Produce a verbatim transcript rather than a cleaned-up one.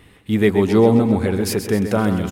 y degolló a una mujer de setenta años